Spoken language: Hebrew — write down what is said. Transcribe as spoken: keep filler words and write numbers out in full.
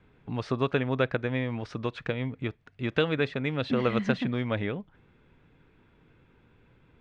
מוסדות הלימוד האקדמיים הם מוסדות שקיימים יותר מדי שנים מאשר לבצע שינוי מהיר.